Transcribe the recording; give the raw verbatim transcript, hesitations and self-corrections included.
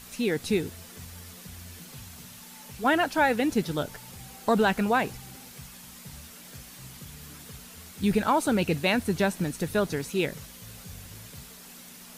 Tier two. Why not try a vintage look, or black and white? You can also make advanced adjustments to filters here.